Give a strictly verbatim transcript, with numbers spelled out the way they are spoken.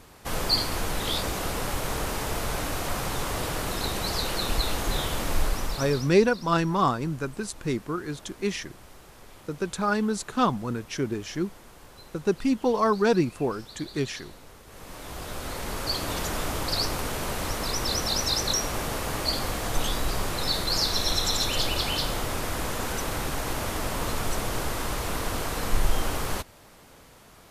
I have made up my mind that this paper is to issue, that the time has come when it should issue, that the people are ready for it to issue.